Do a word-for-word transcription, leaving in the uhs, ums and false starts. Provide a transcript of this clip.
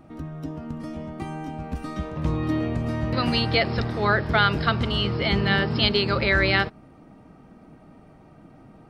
When we get support from companies in the San Diego area,